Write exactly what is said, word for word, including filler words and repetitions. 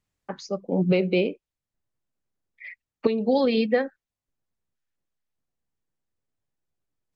a pessoa com o bebê, foi engolida.